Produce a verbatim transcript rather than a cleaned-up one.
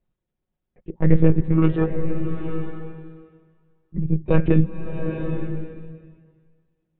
في حاجة فيها تكنولوجيا بتتاكل.